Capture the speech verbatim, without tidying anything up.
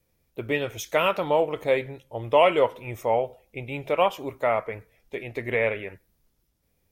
Der binne ferskate mooglikheden om deiljochtinfal yn dyn terrasoerkaping te yntegrearjen.